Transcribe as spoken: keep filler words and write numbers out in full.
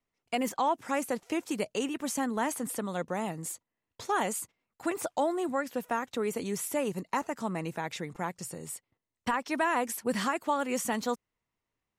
And is all priced at fifty to eighty percent less than similar brands. Plus, Quince only works with factories that use safe and ethical manufacturing practices. Pack your bags with high-quality essentials.